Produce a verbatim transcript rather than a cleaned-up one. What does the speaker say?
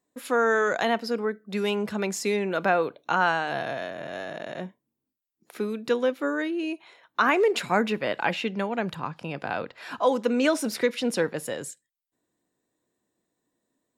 for an episode we're doing coming soon about uh food delivery. I'm in charge of it. I should know what I'm talking about. Oh, the meal subscription services.